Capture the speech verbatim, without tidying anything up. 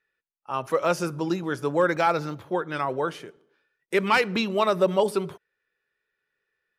Uh, for us as believers, the word of God is important in our worship. It might be one of the most important